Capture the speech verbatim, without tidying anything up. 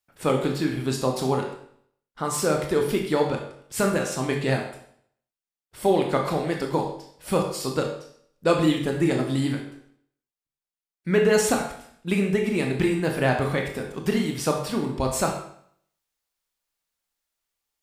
för kulturhuvudstadsåret. Han sökte och fick jobbet. Sen dess har mycket hänt. Folk har kommit och gått, fötts och dött. Det har blivit en del av livet. Med det sagt, Lindegren brinner för det här projektet och drivs av tron på att